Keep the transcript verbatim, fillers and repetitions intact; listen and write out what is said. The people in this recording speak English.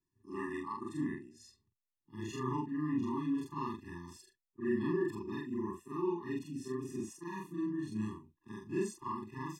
learning opportunities. I sure hope you're enjoying this podcast. Remember to let your fellow I T services staff members know that this podcast